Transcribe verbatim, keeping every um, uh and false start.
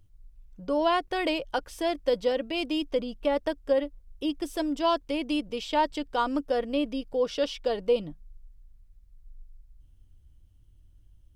दोऐ धड़े अक्सर तजरबे दी तरीकै तक्कर इक समझौते दी दिशा च कम्म करने दी कोशश करदे न।